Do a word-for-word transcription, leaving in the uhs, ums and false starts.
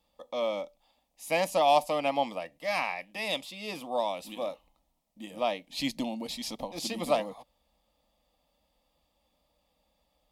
uh, Sansa also in that moment was like, God damn, she is raw as yeah. fuck. Yeah, like she's doing what she's supposed to. She was doing. like,